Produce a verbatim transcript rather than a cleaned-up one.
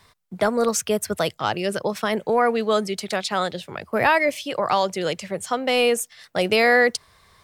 dumb little skits with like audios that we'll find, or we will do TikTok challenges for my choreography, or I'll do like different sunbaes. Like they're